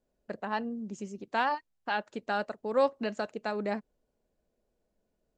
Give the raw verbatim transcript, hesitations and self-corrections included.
bertahan di sisi kita saat kita terpuruk dan saat kita udah